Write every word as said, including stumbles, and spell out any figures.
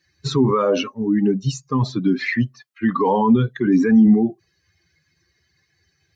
Les sauvages ont une distance de fuite plus grande que les animaux.